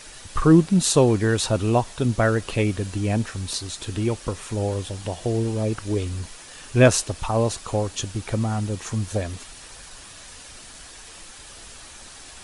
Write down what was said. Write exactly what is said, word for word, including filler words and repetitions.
Prudent soldiers had locked and barricaded the entrances to the upper floors of the whole right wing, lest the palace court should be commanded from thence.